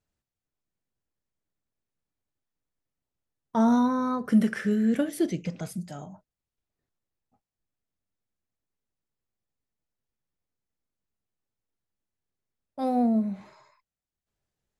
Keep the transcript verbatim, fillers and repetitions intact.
아, 근데 그럴 수도 있겠다, 진짜. 어,